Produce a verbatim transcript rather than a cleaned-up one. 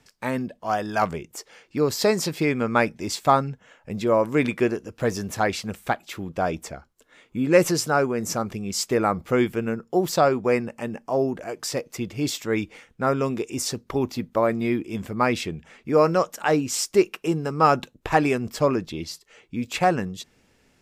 and I love it. Your sense of humour make this fun, and you are really good at the presentation of factual data. You let us know when something is still unproven, and also when an old accepted history no longer is supported by new information. You are not a stick in the mud paleontologist. You challenge